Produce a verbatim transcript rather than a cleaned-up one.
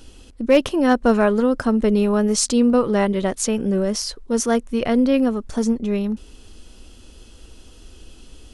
The breaking up of our little company when the steamboat landed at Saint Louis was like the ending of a pleasant dream.